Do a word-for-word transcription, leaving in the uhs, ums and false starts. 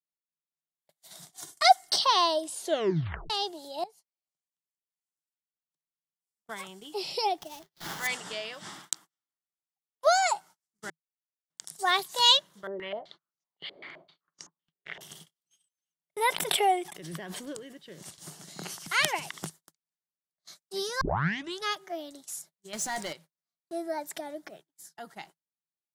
Okay, so baby is Brandy. Okay. Brandy Gale. What? Brand- Last name? Burnett. That's the truth. It is absolutely the truth. All right. Do you like at Granny's? Yes, I do. Then let's go to Granny's. Okay.